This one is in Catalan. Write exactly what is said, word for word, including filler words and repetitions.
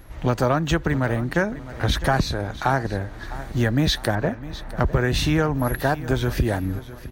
La taronja primerenca, escassa, agra i a més cara, apareixia al mercat desafiant.